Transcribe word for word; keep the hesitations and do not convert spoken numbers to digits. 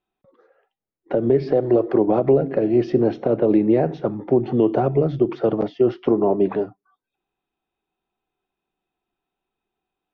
També sembla probable que haguessin estat alineats amb punts notables d'observació astronòmica.